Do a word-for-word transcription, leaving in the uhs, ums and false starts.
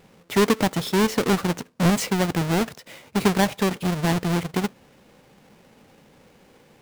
Tweede catechese over het mens geworden woord, u gebracht door eerwaarde heer